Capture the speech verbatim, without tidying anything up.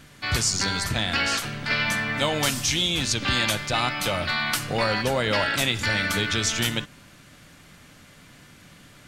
Pisses in his pants. No one dreams of being a doctor or a lawyer or anything. They just dream of